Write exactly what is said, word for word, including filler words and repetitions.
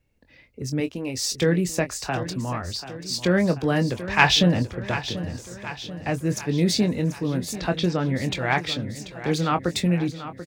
is making a sturdy sextile to Mars, stirring a blend of passion and productiveness. As this Venusian influence touches on your interactions, there's an opportunity